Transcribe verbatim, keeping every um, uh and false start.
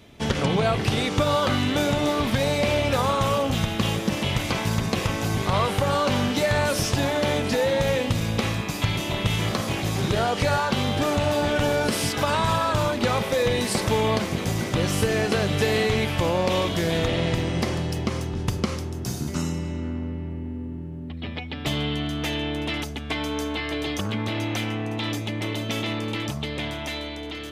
Well, keep on moving on, on from yesterday. Look up and put a smile on your face, for this is a day for grace.